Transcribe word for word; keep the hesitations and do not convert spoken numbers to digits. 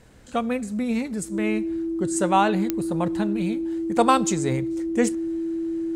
Comments भी हैं जिसमें कुछ सवाल हैं, कुछ समर्थन में हैं, ये तमाम चीज़ें हैं।